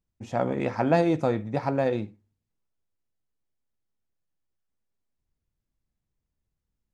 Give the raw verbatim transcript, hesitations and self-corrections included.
مش عارف ايه حلها ايه، طيب دي حلها ايه؟